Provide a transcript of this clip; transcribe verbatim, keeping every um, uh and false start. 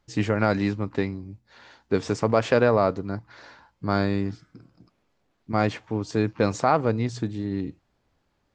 Esse jornalismo tem. Deve ser só bacharelado, né? Mas, mas, tipo, você pensava nisso de